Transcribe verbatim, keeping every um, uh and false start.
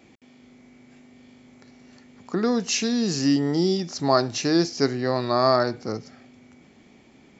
включи зенит с манчестер юнайтед